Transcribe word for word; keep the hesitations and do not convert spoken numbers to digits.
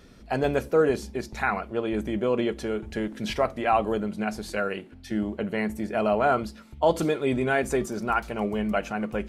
And then the third is, is talent, really is the ability of to, to construct the algorithms necessary to advance these L L Ms. Ultimately, the United States is not going to win by trying to play